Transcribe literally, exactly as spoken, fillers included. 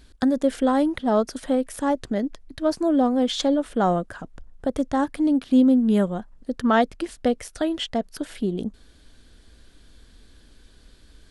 Under the flying clouds of her excitement, it was no longer a shallow flower cup, but a darkening gleaming mirror that might give back strange depths of feeling.